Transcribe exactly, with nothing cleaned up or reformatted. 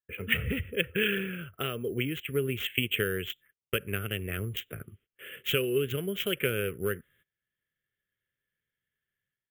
sometimes. um, we used to release features, but not announce them. So it was almost like a re